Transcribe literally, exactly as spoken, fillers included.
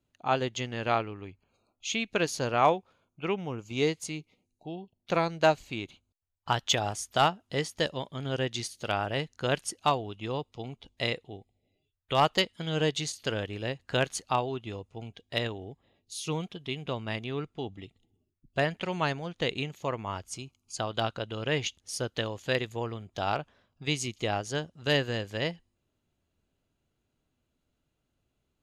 ale generalului și îi presărau drumul vieții cu trandafiri. Aceasta este o înregistrare cărți audio punct e u. Toate înregistrările cărți audio punct e u sunt din domeniul public. Pentru mai multe informații sau dacă dorești să te oferi voluntar, vizitează w w w punct